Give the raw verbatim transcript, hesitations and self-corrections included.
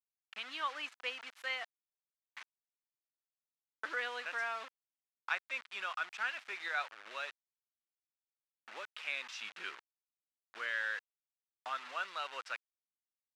Can you at least babysit? Really, That's, bro? I think, you know, I'm trying to figure out what, what can she do? Where, on one level, it's like,